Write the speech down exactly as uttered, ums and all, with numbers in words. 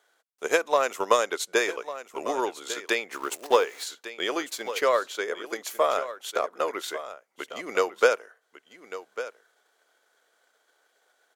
The headlines remind us daily, the world is a dangerous place. The elites in charge say everything's fine, stop noticing, but you know better. But you know better.